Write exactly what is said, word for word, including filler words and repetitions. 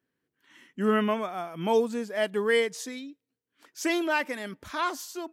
You remember uh, Moses at the Red Sea? Seemed like an impossible